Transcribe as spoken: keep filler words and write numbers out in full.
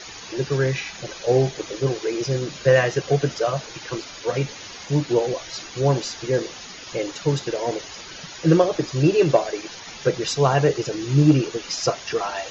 licorice and oak with a little raisin. But as it opens up, it becomes bright fruit roll-ups, warm spearmint, and toasted almonds. In the mouth, it's medium-bodied, but your saliva is immediately sucked dry.